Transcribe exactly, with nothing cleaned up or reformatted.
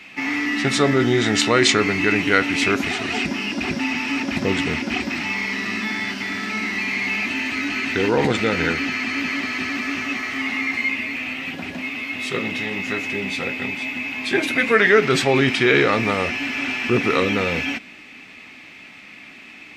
Since I've been using Slicer, I've been getting gappy surfaces. Bugs me. Okay, we're almost done here. seventeen, fifteen seconds. Seems to be pretty good, this whole E T A on the, on the